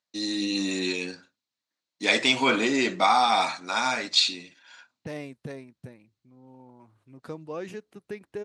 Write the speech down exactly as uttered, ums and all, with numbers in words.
E, e aí tem rolê, bar, night. Tem, tem, tem. No, no Camboja tu tem que ter